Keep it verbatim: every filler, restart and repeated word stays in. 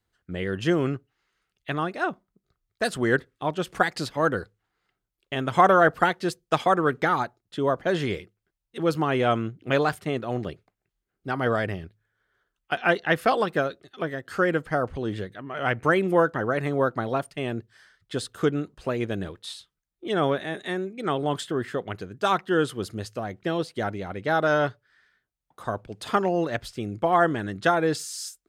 May or June. And I'm like, oh, that's weird. I'll just practice harder. And the harder I practiced, the harder it got to arpeggiate. It was my um my left hand only, not my right hand. I, I, I felt like a like a creative paraplegic. My, my brain worked, my right hand worked, my left hand just couldn't play the notes. You know, and, and you know, long story short, went to the doctors, was misdiagnosed, yada, yada, yada. Carpal tunnel, Epstein-Barr, meningitis,